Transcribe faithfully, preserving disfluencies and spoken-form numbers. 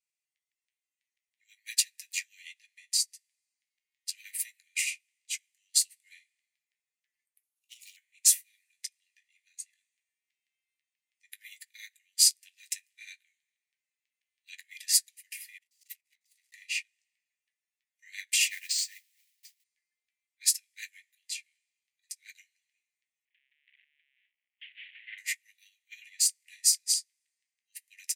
Imagine the joy in the midst, dry fingers through balls of grain. Even the means founded on the imagine. The Greek agros, the Latin agro, like rediscovered field of multiplication, perhaps share the same root as the agriculture and agronomy. Those were our earliest places of political